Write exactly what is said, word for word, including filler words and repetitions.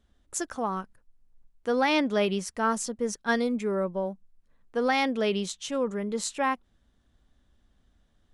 Six o'clock. The landlady's gossip is unendurable. The landlady's children distract